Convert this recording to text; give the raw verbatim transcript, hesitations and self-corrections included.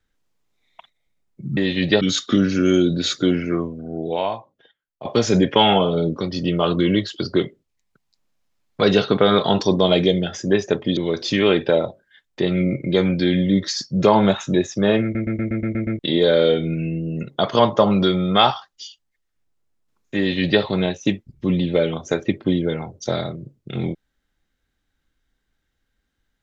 Mais je veux dire, de ce que je, de ce que je vois. Après, ça dépend, euh, quand il dit marque de luxe, parce que, on va dire que par exemple, entre dans la gamme Mercedes, t'as plusieurs voitures et t'as, t'as une gamme de luxe dans Mercedes même. Et, euh, après, en termes de marque, c'est, je veux dire qu'on est assez polyvalent. C'est assez polyvalent. Ça,